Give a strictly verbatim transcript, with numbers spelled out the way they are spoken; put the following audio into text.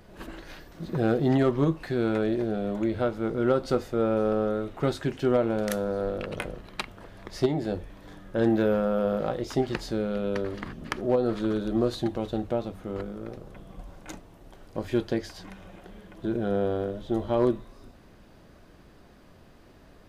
Uh, in your book, uh, uh, we have a, a lot of uh, cross-cultural uh, things, and uh, I think it's uh, one of the, the most important part of uh, of your text. Uh, so how